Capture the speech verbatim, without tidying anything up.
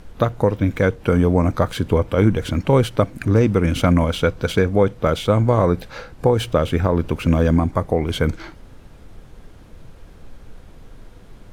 ottaa kortin käyttöön jo vuonna kaksituhattayhdeksäntoista Labourin sanoessa, että se voittaessaan vaalit poistaisi hallituksen ajaman pakollisen